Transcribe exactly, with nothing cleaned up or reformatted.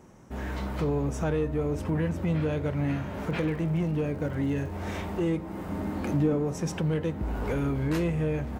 तो सारे जो स्टूडेंट्स भी इंजॉय कर रहे हैं, फैकल्टी भी इंजॉय कर रही है। एक जो वो सिस्टमेटिक वे है